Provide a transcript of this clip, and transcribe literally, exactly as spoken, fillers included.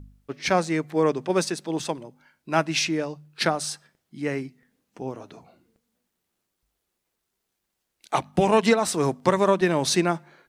čas jej pôrodu. Povedzte spolu so mnou. Nadišiel čas jej pôrodu. A porodila svojho prvorodeného syna